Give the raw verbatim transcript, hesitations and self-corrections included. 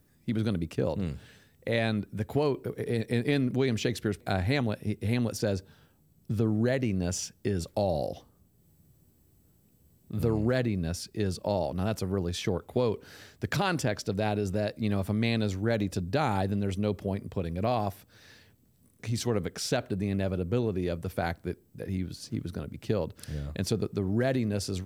He was going to be killed. Mm. And the quote in, in William Shakespeare's uh, Hamlet, Hamlet says, "The readiness is all." The mm. readiness is all. Now, that's a really short quote. The context of that is that, you know, if a man is ready to die, then there's no point in putting it off. He sort of accepted the inevitability of the fact that, that he was he was going to be killed. Yeah. And so the, the readiness is